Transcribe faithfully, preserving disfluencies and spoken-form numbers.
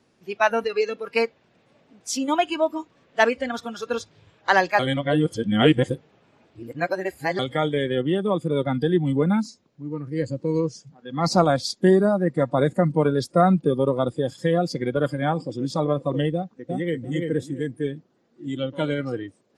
Principado de Oviedo, porque, si no me equivoco, David, tenemos con nosotros al alcalde. Alcalde de Oviedo, Alfredo Cantelli, muy buenas. Muy buenos días a todos. Además, a la espera de que aparezcan por el stand Teodoro García Egea, el secretario general, José Luis Álvarez Almeida, que llegue mi presidente y el alcalde de Madrid.